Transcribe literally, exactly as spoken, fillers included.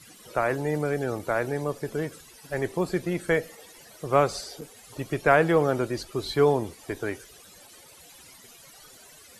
Teilnehmerinnen und Teilnehmer betrifft, eine positive, was die Beteiligung an der Diskussion betrifft.